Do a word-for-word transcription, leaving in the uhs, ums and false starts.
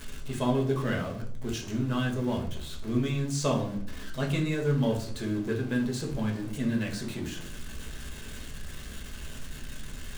He followed the crowd, which drew nigh the lodges, gloomy and sullen, like any other multitude that had been disappointed in an execution.